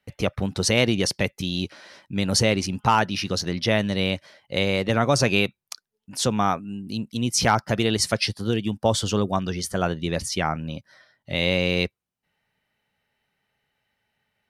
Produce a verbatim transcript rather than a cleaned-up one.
appunto seri, di aspetti meno seri, simpatici, cose del genere, ed è una cosa che insomma in, inizia a capire le sfaccettature di un posto solo quando ci sta là da diversi anni. E